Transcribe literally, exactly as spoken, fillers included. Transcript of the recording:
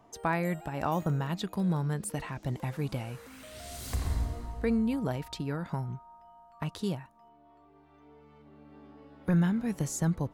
inspired by all the magical moments that happen every day. Bring new life to your home. IKEA. Remember the simple